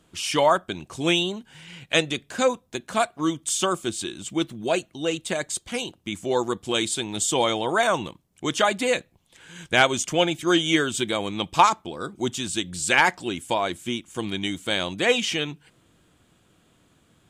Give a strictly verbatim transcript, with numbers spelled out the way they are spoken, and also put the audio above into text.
sharp and clean, and to coat the cut root surfaces with white latex paint before replacing the soil around them, which I did. That was twenty-three years ago, and the poplar, which is exactly five feet from the new foundation,